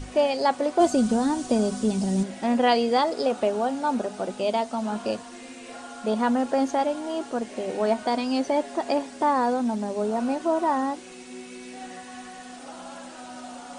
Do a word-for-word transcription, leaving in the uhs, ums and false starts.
Que la película sí, yo antes de ti, en realidad, en realidad le pegó el nombre porque era como que déjame pensar en mí porque voy a estar en ese est- estado, no me voy a mejorar.